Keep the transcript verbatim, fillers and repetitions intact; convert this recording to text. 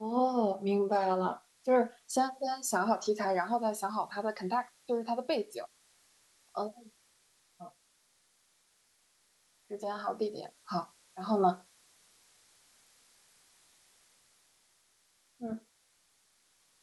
哦，明白了，就是先先想好题材，然后再想好它的 context，就是它的背景。嗯，嗯时间好，地点好，然后呢？嗯